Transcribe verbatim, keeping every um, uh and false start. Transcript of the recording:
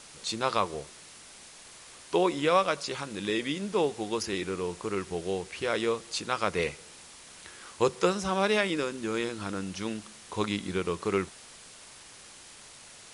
지나가고 또 이와 같이 한 레위인도 그곳에 이르러 그를 보고 피하여 지나가되 어떤 사마리아인은 여행하는 중 거기 이르러 그를